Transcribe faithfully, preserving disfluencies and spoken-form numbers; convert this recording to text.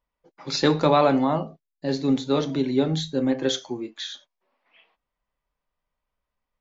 El seu cabal anual és d'uns dos bilions de metres cúbics.